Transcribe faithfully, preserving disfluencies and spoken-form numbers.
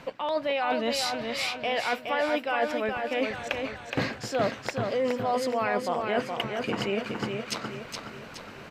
all day on all this, day on this, and I finally and got it to work, okay? okay? So, so, it involves a water ball, yep, okay, see, okay, see.